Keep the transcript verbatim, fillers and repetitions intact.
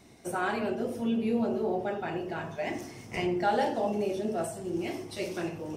Sorry வந்து full view வந்து open பண்ணி காட்டுறேன். அண்ட் கலர் காம்பினேஷன் ஃபர்ஸ்ட் நீங்க செக் பண்ணிக்கோங்க.